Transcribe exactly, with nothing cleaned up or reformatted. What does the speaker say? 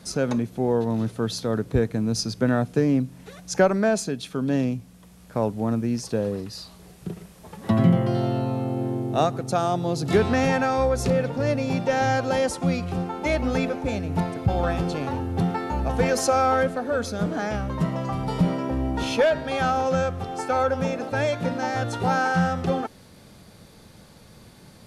seventy-four when we first started picking. This has been our theme. It's got a message for me called One of These Days. Uncle Tom was a good man, always had a plenty. He died last week, didn't leave a penny to poor Aunt Jenny. I feel sorry for her somehow. Shut me all up, started me to thinking that's why I'm gonna